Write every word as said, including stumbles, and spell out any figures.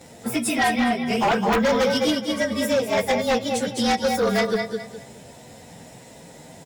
उसे चिल्लाने लग गई और बोलने लगी कि जल्दी से, ऐसा नहीं है कि छुट्टियां तो सोना